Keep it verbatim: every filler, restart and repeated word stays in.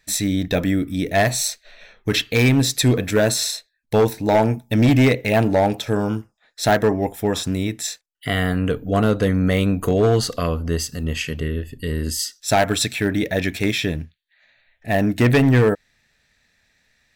C W E S, which aims to address both long, immediate and long-term cyber workforce needs. And one of the main goals of this initiative is cybersecurity education. And given your